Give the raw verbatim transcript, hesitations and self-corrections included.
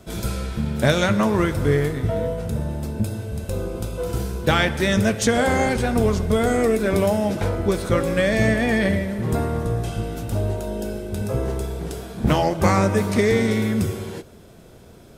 Eleanor Rigby died in the church and was buried along with her name. Nobody came